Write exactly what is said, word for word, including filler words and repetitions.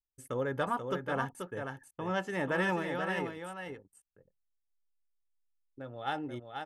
俺黙っとくからっつって、友達には誰にも言わないよ。言わないよっつって。でもアンディも